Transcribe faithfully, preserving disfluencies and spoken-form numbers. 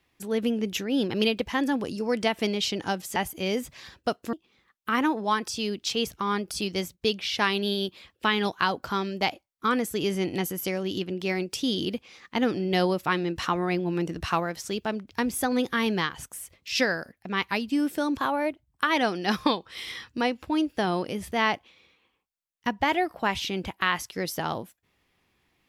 living the dream. I mean, it depends on what your definition of success is, but for me, I don't want to chase on to this big, shiny final outcome that honestly isn't necessarily even guaranteed. I don't know if I'm empowering women through the power of sleep. I'm I'm selling eye masks. Sure. Am I, I do feel empowered? I don't know. My point though is that a better question to ask yourself